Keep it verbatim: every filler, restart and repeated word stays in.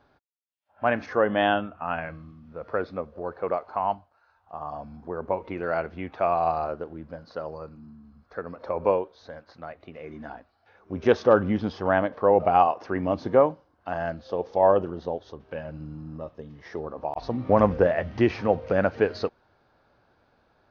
My name's Troy Mann. I'm the president of board co dot com. Um, we're a boat dealer out of Utah that we've been selling tournament towboats since nineteen eighty-nine. We just started using Ceramic Pro about three months ago, and so far the results have been nothing short of awesome. One of the additional benefits of